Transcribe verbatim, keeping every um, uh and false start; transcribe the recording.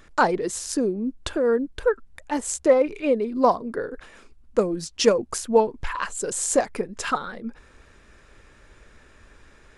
I'd as soon turn Turk as stay any longer. Those jokes won't pass a second time.